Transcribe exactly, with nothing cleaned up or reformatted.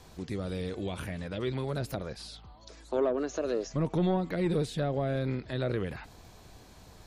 ejecutiva de U A G N. David, muy buenas tardes. Hola, buenas tardes. Bueno, ¿cómo ha caído ese agua en, en la ribera?